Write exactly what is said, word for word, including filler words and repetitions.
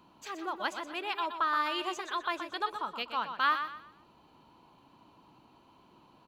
ฉันบอกว่าฉันไม่ได้เอาไปถ้าฉันเอาไปฉันก็ต้องขอแกก่อนป่ะ